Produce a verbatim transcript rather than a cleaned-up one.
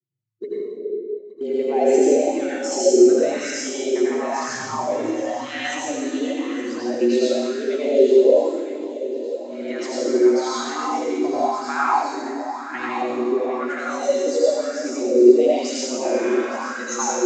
Ele vai ser a segunda vez que acontece uma coisa nessa linha, mas isso aqui realizou e as programações ele coloca pausa, aí eu vou fazer as coisas que eu tenho que estudar, sabe?